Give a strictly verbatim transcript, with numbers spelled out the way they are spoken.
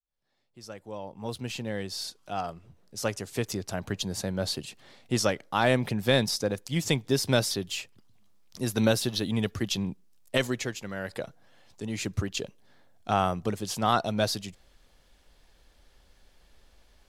He's like, well, most missionaries, um, it's like their fiftieth time preaching the same message. He's like, I am convinced that if you think this message is the message that you need to preach in every church in America, then you should preach it. Um, but if it's not a message...